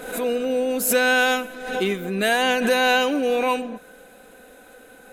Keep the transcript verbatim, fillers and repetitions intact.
موسى إذ ناداه ربه